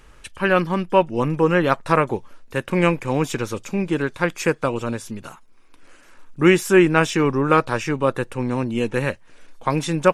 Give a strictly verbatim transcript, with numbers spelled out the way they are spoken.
십팔 년 헌법 원본을 약탈하고 대통령 경호실에서 총기를 탈취했다고 전했습니다. 루이스 이나시오 룰라 다시우바 대통령은 이에 대해 광신적